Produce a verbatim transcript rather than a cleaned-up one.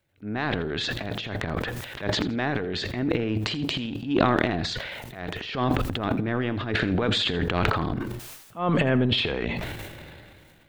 Matters at checkout. That's Matters, M A T T E R S, at shop dot merriam dash webster dot com. I'm Ammon Shea.